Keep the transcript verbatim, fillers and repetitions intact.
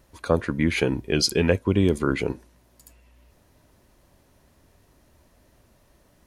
of contribution is inequity aversion.